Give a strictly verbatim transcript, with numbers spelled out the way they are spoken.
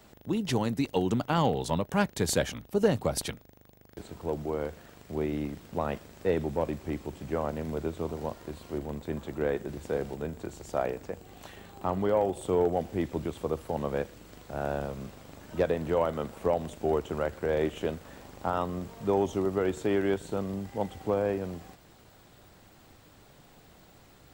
We joined the Oldham Owls on a practice session for their question. It's a club where we like able-bodied people to join in with us, otherwise we want to integrate the disabled into society. And we also want people, just for the fun of it, um, get enjoyment from sport and recreation, and those who are very serious and want to play and